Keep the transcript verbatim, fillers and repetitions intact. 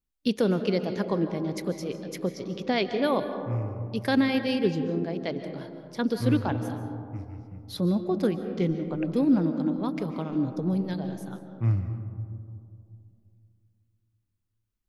糸の切れたタコみたいにあちこちあちこち行きたいけど、うん。行かないでいる自分がいたりとか、ちゃんとするかうん。らさ、ふんふんふん。そのこと言ってんのかな、どうなのかな、わけわからんなと思いながらさ。うん。